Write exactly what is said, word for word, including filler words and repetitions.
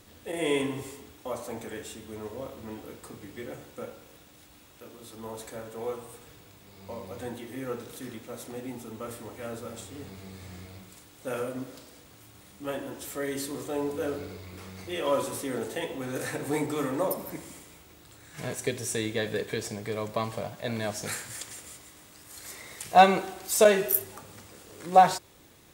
And I think it actually went alright. I mean, it could be better, but it was a nice car to drive. I, I didn't get hurt. I did thirty plus meetings on both of my cars last year. They were maintenance free sort of thing. They were, yeah, I was just there in the tank whether it went good or not. It's good to see you gave that person a good old bumper in Nelson. Um, so, last